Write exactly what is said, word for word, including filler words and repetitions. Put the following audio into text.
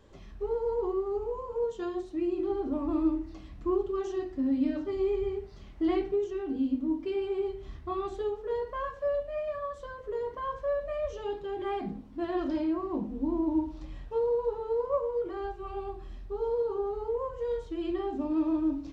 Où je suis le vent, pour toi je cueillerai les plus jolis bouquets. En souffle parfumé, en souffle parfumé, je te les donnerai au bout. Où le vent, où je suis le vent.